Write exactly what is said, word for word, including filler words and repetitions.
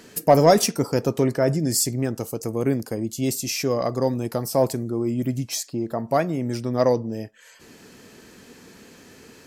В подвальчиках это только один из сегментов этого рынка, ведь есть еще огромные консалтинговые юридические компании международные.